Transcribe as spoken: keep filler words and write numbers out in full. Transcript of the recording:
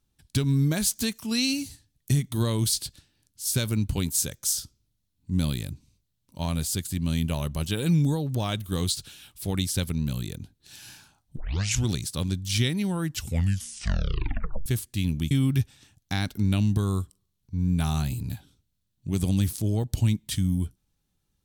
Domestically, it grossed seven point six million on a sixty million dollars budget, and worldwide grossed forty-seven million dollars. Was released on the January twenty-third, fifteen week at number nine with only four point two